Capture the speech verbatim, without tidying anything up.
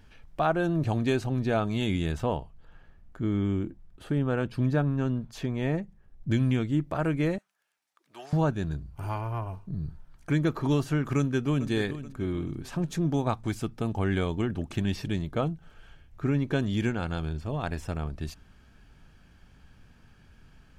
빠른 경제 성장에 의해서 그 소위 말하는 중장년층의 능력이 빠르게 노후화되는. 아. 음. 그러니까 그것을 그런데도 이제 그 상층부가 갖고 있었던 권력을 놓기는 싫으니까 그러니까 일은 안 하면서 아랫사람한테